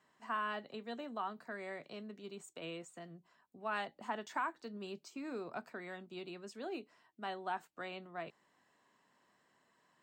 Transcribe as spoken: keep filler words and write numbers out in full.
had a really long career in the beauty space, and what had attracted me to a career in beauty was really my left brain, right